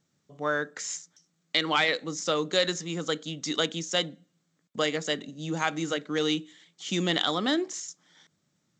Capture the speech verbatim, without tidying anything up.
works and why it was so good is because like you do, like you said, like I said, you have these like really human elements